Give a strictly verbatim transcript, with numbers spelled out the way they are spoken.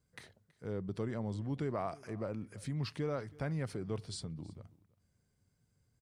بطريقه مظبوطه، يبقى يبقى في مشكله تانية في اداره الصندوق ده.